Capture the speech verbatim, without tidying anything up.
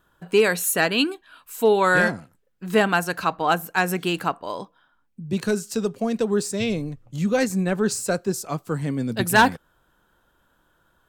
they are setting for yeah. them as a couple, as as a gay couple. Because to the point that we're saying, you guys never set this up for him in the beginning. Exactly.